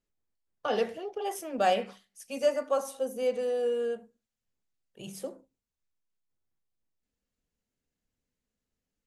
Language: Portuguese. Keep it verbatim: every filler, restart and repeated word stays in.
Olha, para mim parece-me bem. Se quiseres, eu posso fazer eh, isso.